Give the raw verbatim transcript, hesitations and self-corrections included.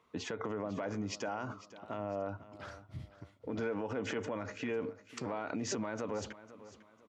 Ich glaube, wir waren beide nicht da. Äh, unter der Woche im Februar nach Kiel war nicht so meins, aber